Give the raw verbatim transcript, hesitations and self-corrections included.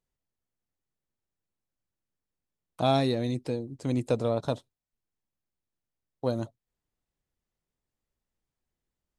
Ah, ya viniste, te viniste a trabajar. Bueno,